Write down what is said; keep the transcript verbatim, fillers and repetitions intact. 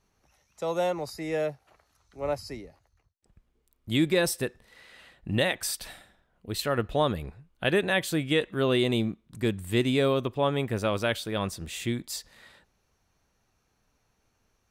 Till then, we'll see you when I see you. You guessed it. Next, we started plumbing. I didn't actually get really any good video of the plumbing because I was actually on some shoots.